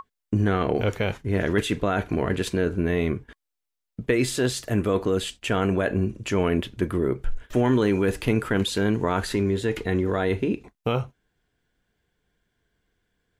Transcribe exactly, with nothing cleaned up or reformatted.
No. Okay. Yeah, Richie Blackmore. I just know the name. Bassist and vocalist John Wetton joined the group, formerly with King Crimson, Roxy Music, and Uriah Heep. Huh?